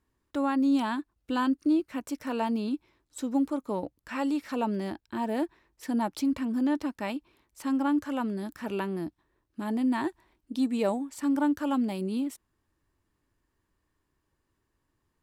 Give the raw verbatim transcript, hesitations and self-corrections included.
टवानीआ प्लान्टनि खाथिखालानि सुबुंफोरखौ खालि खालामनो आरो सोनाबथिं थांहोनो थाखाय सांग्रां खालामनो खारलाङो, मानोना गिबियाव सांग्रां खालामनायनि